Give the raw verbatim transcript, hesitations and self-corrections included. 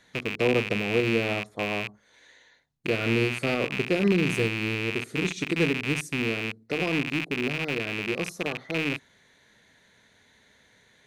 الدورة الدموية ف يعني فبتعمل زي refresh كده للجسم، يعني طبعًا دي كلّها يعني بيأثّر على الحالة النف